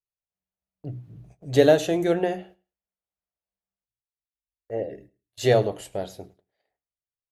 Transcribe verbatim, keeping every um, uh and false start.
Celal Şengör ne? E, Jeolog süpersin.